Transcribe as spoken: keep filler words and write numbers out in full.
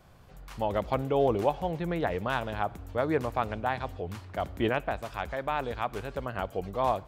เหมาะกับคอนโดหรือว่าห้องที่ไม่ใหญ่มากนะครับแวะเวียนมาฟังกันได้ครับผมกับปีนัทแปดสาขาใกล้บ้านเลยครับหรือถ้าจะมาหาผมก็